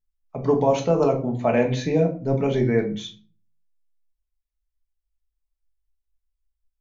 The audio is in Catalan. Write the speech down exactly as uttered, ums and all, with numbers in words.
a proposta de la Conferència de Presidents.